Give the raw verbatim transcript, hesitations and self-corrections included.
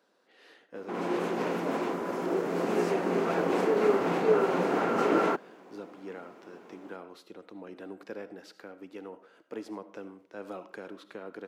Zabíráte ty události na tom Majdanu, které je dneska viděno prismatem té velké ruské agrese.